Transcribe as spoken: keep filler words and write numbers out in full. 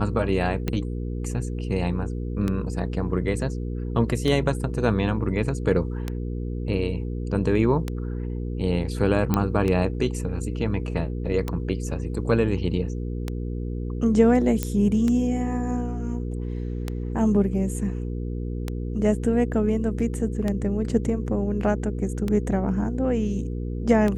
más variedad de pizzas, que hay más, mm, o sea, que hamburguesas. Aunque sí hay bastante también hamburguesas, pero eh, donde vivo eh, suele haber más variedad de pizzas, así que me quedaría con pizzas. ¿Y tú cuál elegirías? Yo elegiría hamburguesa. Ya estuve comiendo pizzas durante mucho tiempo, un rato que estuve trabajando y ya